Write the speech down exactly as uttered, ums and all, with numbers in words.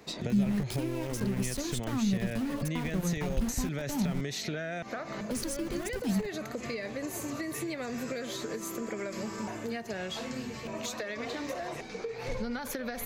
Bez alkoholu ogólnie trzymam się mniej więcej od Sylwestra, myślę. Tak? No ja w sumie rzadko piję, więc, więc nie mam w ogóle z tym problemu. Ja też. Cztery miesiące? No na Sylwestra